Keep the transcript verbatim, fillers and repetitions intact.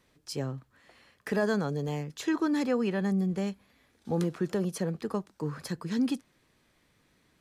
지요. 그러던 어느 날 출근하려고 일어났는데 몸이 불덩이처럼 뜨겁고 자꾸 현기